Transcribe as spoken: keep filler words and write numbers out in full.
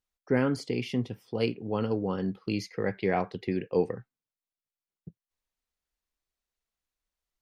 Ground station to Flight one oh one, please correct your altitude, over.